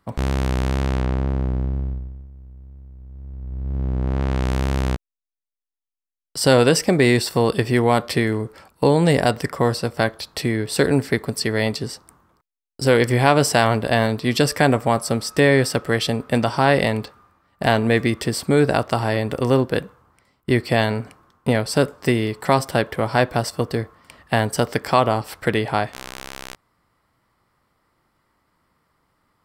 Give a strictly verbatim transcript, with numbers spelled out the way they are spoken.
Oh. So this can be useful if you want to only add the chorus effect to certain frequency ranges. So if you have a sound and you just kind of want some stereo separation in the high end, and maybe to smooth out the high end a little bit, you can, you know, set the cross type to a high pass filter and set the cutoff pretty high.